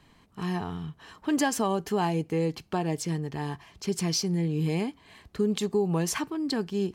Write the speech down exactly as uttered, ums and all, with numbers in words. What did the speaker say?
아, 혼자서 두 아이들 뒷바라지 하느라 제 자신을 위해 돈 주고 뭘 사본 적이